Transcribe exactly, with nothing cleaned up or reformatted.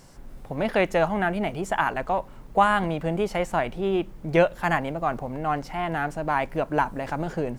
ผมไม่เคยเจอห้องน้ำที่ไหนที่สะอาดแล้วก็กว้างมีพื้นที่ใช้สอยที่เยอะขนาดนี้มาก่อนผมนอนแช่น้ำสบายเกือบหลับเลยครับเมื่อคืน